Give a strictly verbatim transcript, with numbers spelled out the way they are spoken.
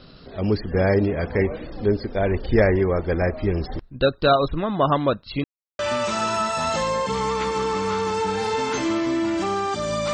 a musu bayani a kai don su ƙara kiyayewa ga lafiyansu. Dokta Usman Muhammad shi